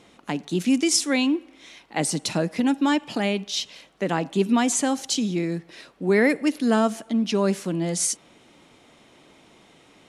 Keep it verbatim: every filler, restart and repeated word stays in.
I give you this ring as a token of my pledge that I give myself to you. Wear it with love and joyfulness.